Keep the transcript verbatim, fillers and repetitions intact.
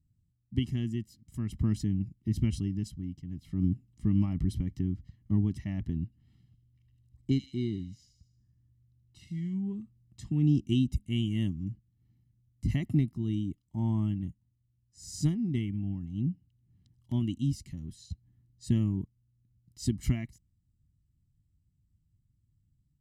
because it's first person, especially this week, and it's from, from my perspective, or what's happened. It is two twenty-eight a.m., technically on Sunday morning on the East Coast. So subtract